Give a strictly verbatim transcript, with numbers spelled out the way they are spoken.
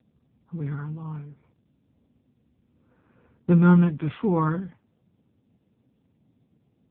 we are alive. The moment before,